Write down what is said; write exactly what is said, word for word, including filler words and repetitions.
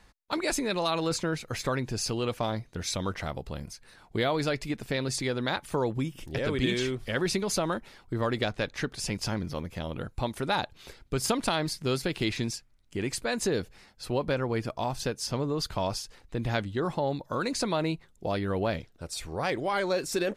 I'm guessing that a lot of listeners are starting to solidify their summer travel plans. We always like to get the families together, Matt, for a week yeah, at the we beach do. every single summer. We've already got that trip to Saint Simons on the calendar. Pumped for that. But sometimes those vacations get expensive. So what better way to offset some of those costs than to have your home earning some money while you're away? That's right. Why let it sit empty